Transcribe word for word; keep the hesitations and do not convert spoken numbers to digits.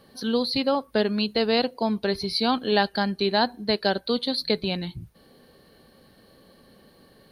translúcido permite ver con precisión la cantidad de cartuchos que tiene.